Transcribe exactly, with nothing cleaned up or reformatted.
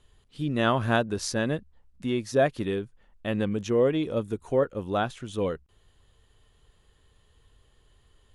He now had the Senate, the executive, and the majority of the court of last resort.